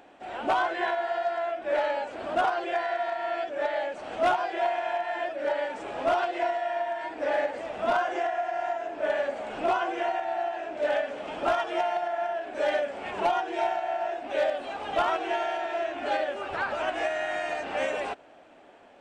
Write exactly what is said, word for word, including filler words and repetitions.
¡Valientes! ¡Valientes! ¡Valientes! ¡Valientes! ¡Valientes! ¡Valientes! ¡Valientes! ¡Valientes! ¡Valientes!